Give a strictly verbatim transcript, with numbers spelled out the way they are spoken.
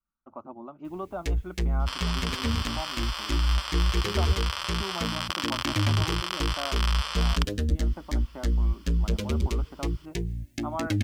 কথা বললাম। এগুলোতে আমি আসলে পেঁয়াজ কম ইউজ করি। কিন্তু আমি একটু মানে তোমার সাথে বর্তমানে কথা বলতে গিয়ে একটা এক্সপেরিয়েন্স এর কথা শেয়ার কর মানে মনে পড়লো। সেটা হচ্ছে যে আমার